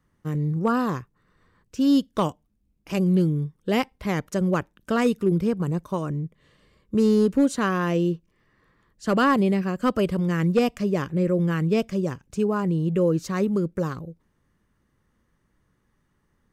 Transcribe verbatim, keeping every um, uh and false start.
ว่าที่เกาะแห่งหนึ่งและแถบจังหวัดใกล้กรุงเทพมหานครมีผู้ชายชาวบ้านนี่นะคะเข้าไปทำงานแยกขยะในโรงงานแยกขยะที่ว่านี้โดยใช้มือเปล่า